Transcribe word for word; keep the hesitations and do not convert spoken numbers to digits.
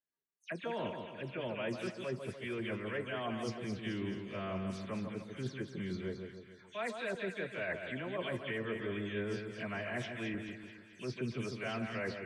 I don't. I don't. I just like the feeling of it. Right now I'm listening to um, some acoustic music. Well, I take that back. You know what my favorite really is? And I actually listen to the soundtrack